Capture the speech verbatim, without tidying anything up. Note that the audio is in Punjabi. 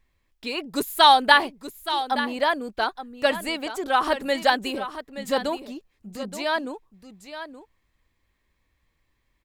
ਕੀ ਗੁੱਸਾ ਆਉਂਦਾ ਹੈ ਕੀ ਅਮੀਰਾਂ ਨੂੰ ਤਾਂ ਕਰਜ਼ੇ ਵਿੱਚ ਰਾਹਤ ਮਿਲ ਜਾਂਦੀ ਹੈ ਜਦੋਂ ਕੀ ਦੂਜਿਆਂ ਨੂੰ